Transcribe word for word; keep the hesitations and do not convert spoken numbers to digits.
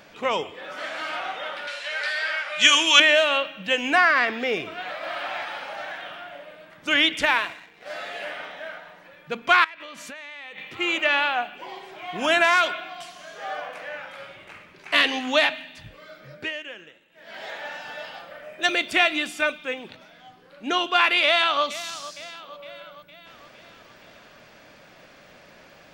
Crow. You will deny me three times. The Bible said Peter went out and wept bitterly. Let me tell you something. Nobody else